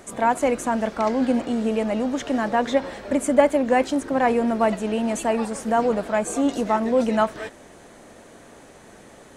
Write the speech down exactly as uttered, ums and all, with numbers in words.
Александр Калугин и Елена Любушкина, а также председатель Гатчинского районного отделения Союза садоводов России Иван Логинов.